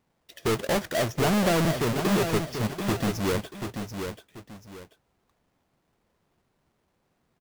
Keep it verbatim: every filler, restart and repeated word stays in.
wird oft als langweilig und ineffektiv kritisiert.